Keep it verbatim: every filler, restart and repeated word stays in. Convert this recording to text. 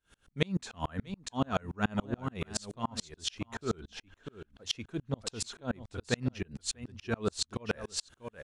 Meantime, Io ran away as fast as she could, but she could not escape the vengeance of the jealous goddess,